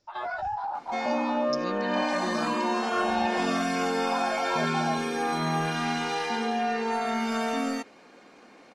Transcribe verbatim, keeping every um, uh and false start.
Две минуты назад.